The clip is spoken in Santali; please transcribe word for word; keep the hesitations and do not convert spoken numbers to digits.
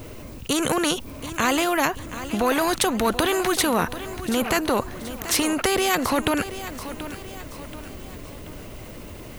ᱤᱧ ᱩᱱᱤ ᱟᱞᱮ ᱚᱲᱟᱜ ᱵᱚᱞᱚ ᱦᱚᱪᱚ ᱵᱚᱛᱚᱨᱤᱧ ᱵᱩᱡᱷᱟᱹᱣᱟ᱾ ᱱᱮᱛᱟᱨ ᱫᱚ ᱪᱤᱱᱛᱟᱹ ᱨᱮᱭᱟᱜ ᱜᱷᱚᱴᱚᱱᱟ